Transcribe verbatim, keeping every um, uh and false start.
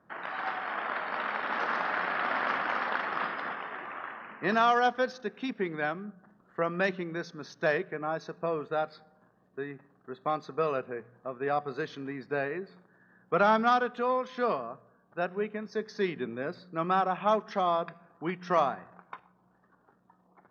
In our efforts to keeping them from making this mistake, and I suppose that's the responsibility of the opposition these days, but I'm not at all sure that we can succeed in this, no matter how hard we try.